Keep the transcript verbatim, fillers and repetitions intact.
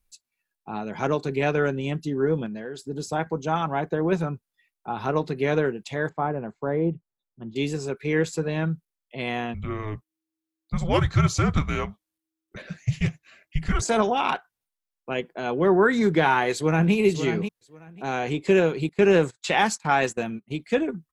Uh, they're huddled together in the empty room, and there's the disciple John right there with them, uh, huddled together, terrified and afraid. And Jesus appears to them, and uh, there's a lot he could have said to them. He could have said a lot, like, uh, "Where were you guys when I needed you?" Uh, he could have he could have chastised them. He could have